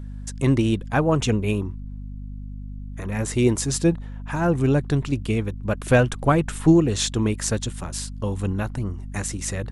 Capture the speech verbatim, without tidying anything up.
Indeed, I want your name." And as he insisted, Hal reluctantly gave it, but felt quite foolish to make such a fuss over nothing, as he said.